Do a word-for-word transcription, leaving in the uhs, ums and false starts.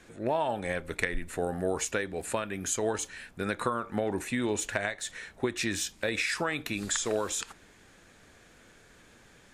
long advocated for a more stable funding source than the current motor fuels tax, which is a shrinking source